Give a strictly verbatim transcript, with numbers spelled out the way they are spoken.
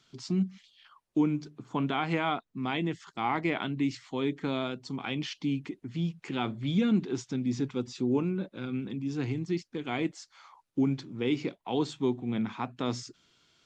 nutzen. Und von daher meine Frage an dich, Volker, zum Einstieg: Wie gravierend ist denn die Situation ähm, in dieser Hinsicht bereits und welche Auswirkungen hat das